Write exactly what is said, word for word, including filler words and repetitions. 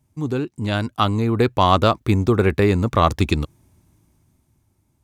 മുതൽ ഞാൻ അങ്ങയുടെ പാത പിന്തുടരട്ടെ എന്ന് പ്രാർത്ഥിക്കുന്നു.